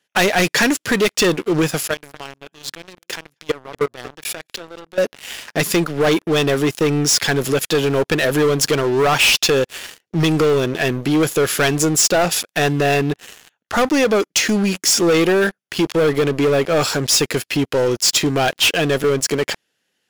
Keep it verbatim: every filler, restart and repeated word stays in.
I, I kind of predicted with a friend of mine that there's going to kind of be a rubber band effect a little bit. I think right when everything's kind of lifted and open, everyone's going to rush to mingle and, and be with their friends and stuff. And then probably about two weeks later, people are going to be like, oh, I'm sick of people. It's too much. And everyone's going to